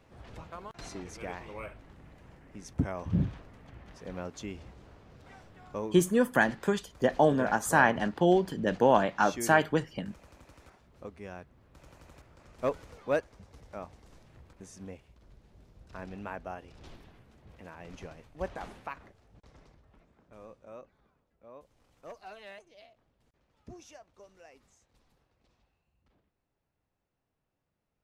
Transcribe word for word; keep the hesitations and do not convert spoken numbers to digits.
Come on. See this guy. He's Pearl. It's M L G. Oh. His new friend pushed the owner aside and pulled the boy outside Shooting. with him. Oh god. Oh, what? Oh, this is me. I'm in my body, and I enjoy it. What the fuck? Oh, oh, oh, oh, oh, push up, comrades.